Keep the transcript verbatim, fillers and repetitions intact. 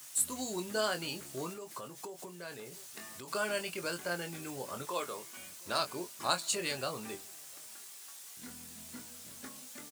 వస్తువు ఉందా అని ఫోన్లో కనుక్కోకుండానే దుకాణానికి వెళ్తానని నువ్వు అనుకోవడం నాకు ఆశ్చర్యంగా ఉంది.